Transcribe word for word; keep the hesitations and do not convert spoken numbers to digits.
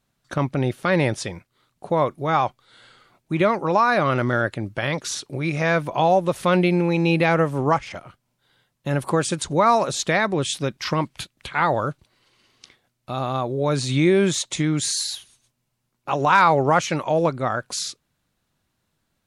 company financing. Quote, well, we don't rely on American banks. We have all the funding we need out of Russia. And, of course, it's well established that Trump Tower uh, was used to s- allow Russian oligarchs